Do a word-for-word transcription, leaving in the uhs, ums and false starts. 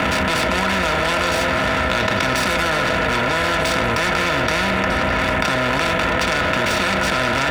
This morning I want us uh, to consider the words from David and Dan from Luke chapter six. I